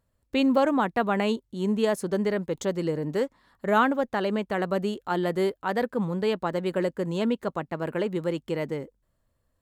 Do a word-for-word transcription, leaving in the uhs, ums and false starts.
பின்வரும் அட்டவணை இந்தியா சுதந்திரம் பெற்றதிலிருந்து இராணுவத் தலைமைத் தளபதி அல்லது அதற்கு முந்தைய பதவிகளுக்கு நியமிக்கப்பட்டவர்களை விவரிக்கிறது.